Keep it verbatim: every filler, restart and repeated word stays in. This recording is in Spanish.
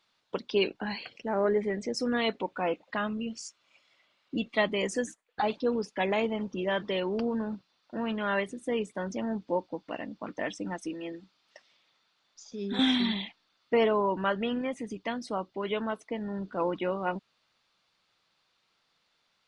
porque ay, la adolescencia es una época de cambios y tras de eso es- hay que buscar la identidad de uno. Bueno, a veces se distancian un poco para encontrarse en a sí mismo, Sí, sí. pero más bien necesitan su apoyo más que nunca, o yo.